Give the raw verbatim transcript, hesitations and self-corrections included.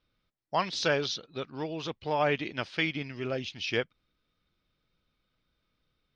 One says that rules applied in a feeding relationship